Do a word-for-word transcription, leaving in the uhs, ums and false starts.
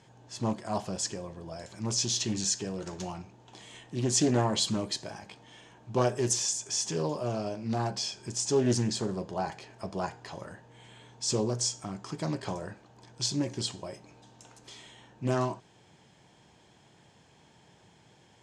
Smoke alpha scale over life. And let's just change the scalar to one. You can see now our smoke's back. But it's still uh, not, it's still using sort of a black, a black color. So let's uh, click on the color. Let's just make this white. Now,